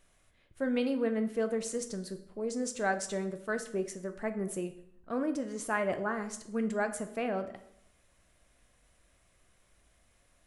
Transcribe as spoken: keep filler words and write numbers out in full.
For many women fill their systems with poisonous drugs during the first weeks of their pregnancy, only to decide at last, when drugs have failed,